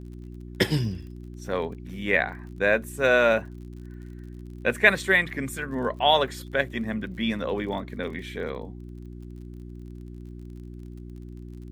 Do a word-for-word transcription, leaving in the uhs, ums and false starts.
So yeah, that's uh, that's kind of strange considering we're all expecting him to be in the Obi-Wan Kenobi show.